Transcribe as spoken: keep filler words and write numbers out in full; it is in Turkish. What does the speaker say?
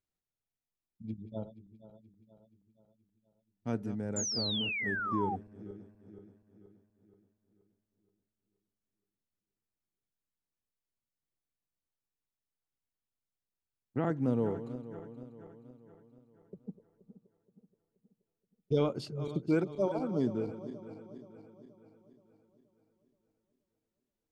Hadi meraklandım. Bekliyorum. Ragnarok. Ya, şıkları da var mıydı?